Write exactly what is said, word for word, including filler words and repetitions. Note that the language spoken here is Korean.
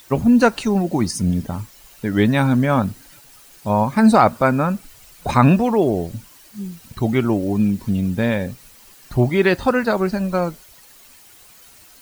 혼자 키우고 있습니다. 왜냐하면 어, 한수 아빠는 광부로 음. 독일로 온 분인데 독일에 터를 잡을 생각이